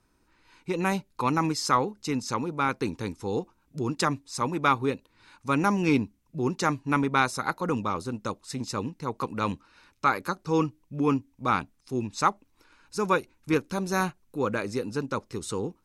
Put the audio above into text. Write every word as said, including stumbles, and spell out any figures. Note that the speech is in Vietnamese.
Hiện nay có năm mươi sáu trên sáu mươi ba tỉnh, thành phố, bốn trăm sáu mươi ba huyện và năm nghìn bốn trăm năm mươi ba xã có đồng bào dân tộc sinh sống theo cộng đồng tại các thôn, buôn, bản, phum, sóc. Do vậy, việc tham gia của đại diện dân tộc thiểu số